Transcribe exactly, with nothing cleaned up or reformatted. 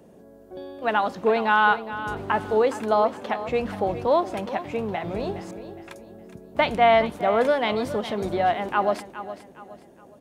When I was growing up, I've always loved capturing photos and capturing memories. Back then, there wasn't any social media and I was